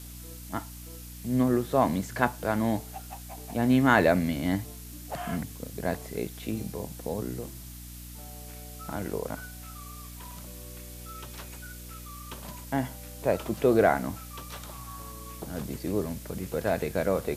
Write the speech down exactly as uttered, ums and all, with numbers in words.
Ma non lo so, mi scappano gli animali a me, eh. Comunque, grazie del cibo, pollo. Allora. Eh, dai, è tutto grano. Allora, di sicuro un po' di patate, carote,